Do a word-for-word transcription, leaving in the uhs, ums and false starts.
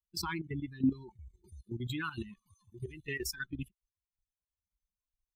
design del livello originale. Ovviamente sarà più difficile